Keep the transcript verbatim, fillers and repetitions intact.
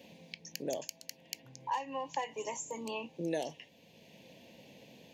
No. I'm more fabulous than you. No.